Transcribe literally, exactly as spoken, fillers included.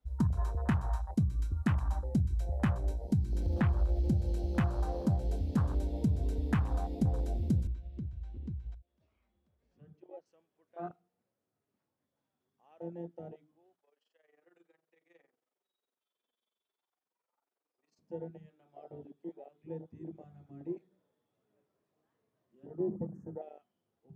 ಸಚಿವ ಸಂಪುಟ ಆರನೇ ತಾರೀಕು ಬಹುಶಃ ಎರಡು ಗಂಟೆಗೆ ವಿಸ್ತರಣೆಯನ್ನ ಮಾಡೋದಕ್ಕೆ ಈಗಾಗಲೇ ತೀರ್ಮಾನ ಮಾಡಿ ಎರಡೂ ಪಕ್ಷದ